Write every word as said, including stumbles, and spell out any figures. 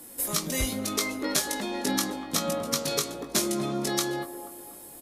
for me.